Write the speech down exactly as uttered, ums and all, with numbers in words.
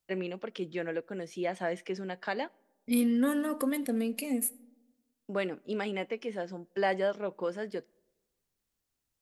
termino porque yo no lo conocía. ¿Sabes qué es una cala? Y no, no, coméntame qué es. Bueno, imagínate que esas son playas rocosas. Yo